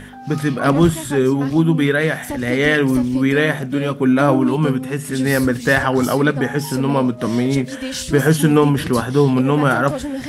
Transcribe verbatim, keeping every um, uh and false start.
بتبقى بص وجوده بيريح العيال وبيريح الدنيا كلها، والام بتحس ان هي مرتاحه، والاولاد بيحسوا ان هم مطمنين، بيحسوا انهم مش لوحدهم، انهم يعرفوا